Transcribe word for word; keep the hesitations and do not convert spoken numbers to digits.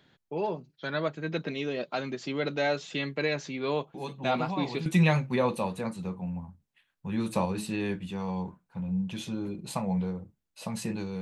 哦，suena bastante entretenido y a a decir verdad siempre ha sido 我 la 我的 más 话，我就 juiciosa. 尽量不要找这样子的工嘛，我就找一些比较可能就是上网的上线的